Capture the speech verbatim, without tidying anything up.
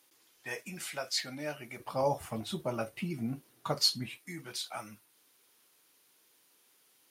Der inflationäre Gebrauch von Superlativen kotzt mich übelst an.